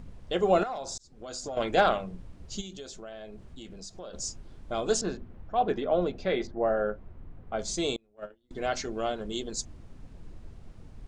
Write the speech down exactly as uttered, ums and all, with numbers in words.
everyone else was slowing down. He just ran even splits. Now this is probably the only case where I've seen where you can actually run an even split